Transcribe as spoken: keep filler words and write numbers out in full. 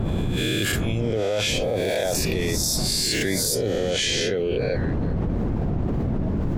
Rush of the Cascades, Streets of Rush showed everywhere.